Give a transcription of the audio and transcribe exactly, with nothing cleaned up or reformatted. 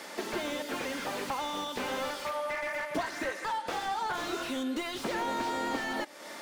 Watch this. Unconditional.